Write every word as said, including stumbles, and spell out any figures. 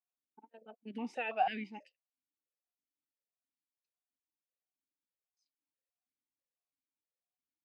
الموضوع صعب أوي شكله.